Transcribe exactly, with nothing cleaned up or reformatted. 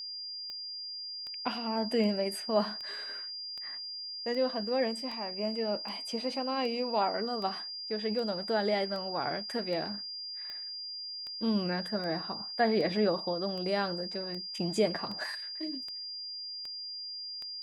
啊，对，没错。那就很多人去海边就，哎，其实相当于玩儿了吧，就是又能锻炼，又能玩儿，特别，嗯，那特别好。但是也是有活动量的，就挺健康。